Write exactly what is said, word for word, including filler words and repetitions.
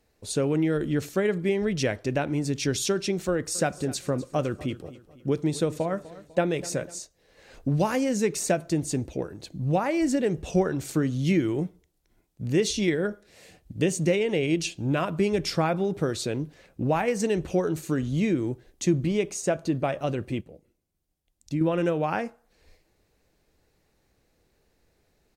So when you're you're afraid of being rejected, that means that you're searching for acceptance from other people. With me so far? That makes sense. Why is acceptance important? Why is it important for you this year, this day and age, not being a tribal person? Why is it important for you to be accepted by other people? Do you want to know why?